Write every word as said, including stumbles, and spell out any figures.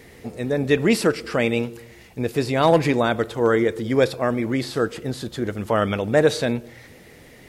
and then did research training in the physiology laboratory at the U S Army Research Institute of Environmental Medicine.